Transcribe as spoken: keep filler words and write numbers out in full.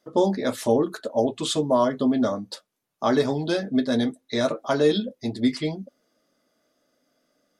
erfolgt autosomal dominant. Alle Hunde mit einem R-Allel entwickeln